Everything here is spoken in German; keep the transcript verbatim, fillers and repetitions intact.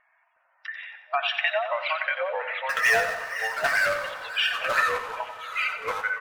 Waschkeller, Waschkeller, Waschkeller, Waschkeller, Waschkeller, Waschkeller,